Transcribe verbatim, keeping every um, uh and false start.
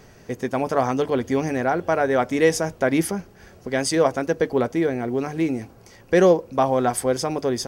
Este, estamos trabajando el colectivo en general para debatir esas tarifas, porque han sido bastante especulativas en algunas líneas, pero bajo la fuerza motorizada.